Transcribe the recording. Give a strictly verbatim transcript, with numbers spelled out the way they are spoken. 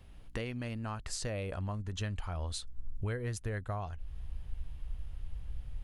they may not say among the Gentiles, Where is their God?